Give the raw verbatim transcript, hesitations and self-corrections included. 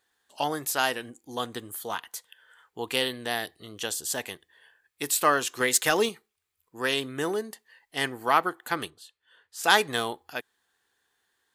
all inside a London flat. We'll get in that in just a second. It stars Grace Kelly, Ray Milland, and Robert Cummings. Side note, uh,